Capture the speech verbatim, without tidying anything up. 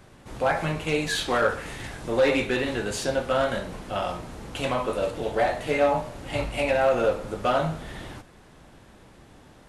Blackman case where the lady bit into the Cinnabon and um, came up with a little rat tail hang, hanging out of the, the bun.